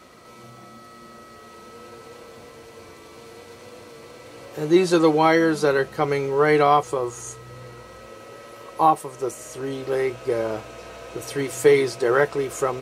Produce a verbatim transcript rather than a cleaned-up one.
And these are the wires that are coming right off of off of the three leg, uh, the three phase directly from